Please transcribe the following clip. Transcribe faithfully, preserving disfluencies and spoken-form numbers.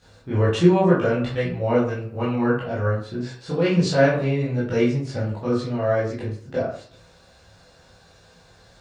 We were too overdone to make more than one-word utterances, so waiting silently in the blazing sun, closing our eyes against the dust.